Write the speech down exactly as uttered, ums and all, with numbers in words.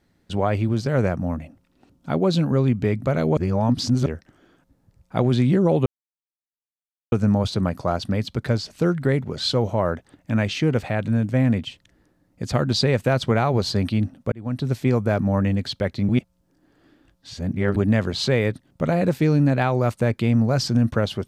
why he was there that morning. I wasn't really big, but I was the lumps and there. I was a year older than most of my classmates because third grade was so hard, and I should have had an advantage. It's hard to say if that's what Al was thinking, but he went to the field that morning expecting we. Saint Pierre would never say it, but I had a feeling that Al left that game less than impressed with